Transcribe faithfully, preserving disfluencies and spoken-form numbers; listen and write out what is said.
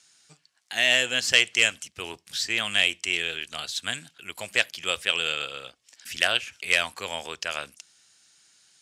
Eh ben, ça a été un petit peu repoussé. On a été euh, dans la semaine. Le compère qui doit faire le filage est encore en retard.